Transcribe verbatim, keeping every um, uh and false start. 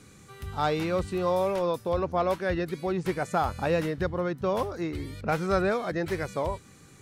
Ahí o señor, o todos los palos que a gente pode se casar. Aí a gente aproveitou e, graças a Deus, a gente casou.